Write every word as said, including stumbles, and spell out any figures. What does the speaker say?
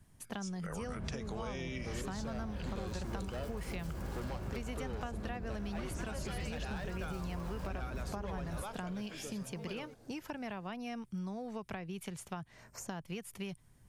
Иностранных дел Саймоном Робертом Кофи. Президент поздравила министров с успешным проведением выборов в парламент страны в сентябре и формированием нового правительства в соответствии